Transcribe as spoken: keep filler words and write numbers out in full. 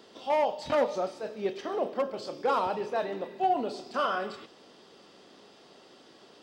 Paul tells us that the eternal purpose of God is that in the fullness of times,